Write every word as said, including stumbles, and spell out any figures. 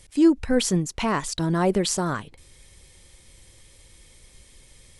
Few persons passed on either side.